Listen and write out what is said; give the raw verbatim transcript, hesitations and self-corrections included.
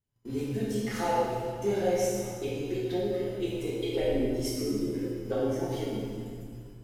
Les petits crabes terrestres et les pétoncles étaient également disponibles dans les environs.